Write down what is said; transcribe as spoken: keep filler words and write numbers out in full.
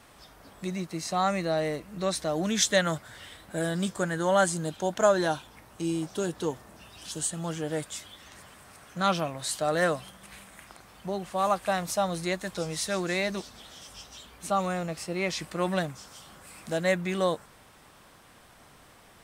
Vidite i sami da je dosta uništeno, niko ne dolazi, ne popravlja i to je to što se može reći. Nažalost, ali evo, Bogu hvala, kajem samo s djetetom i sve u redu, samo evo nek se riješi problem, da ne bilo